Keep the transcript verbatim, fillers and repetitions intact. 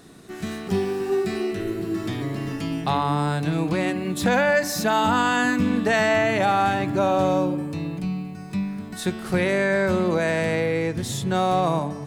On a winter Sunday I go to clear away the snow.